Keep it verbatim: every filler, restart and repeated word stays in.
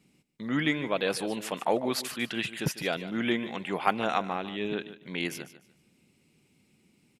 Mühling war der Sohn von August Friedrich Christian Mühling und Johanne Amalie Mese.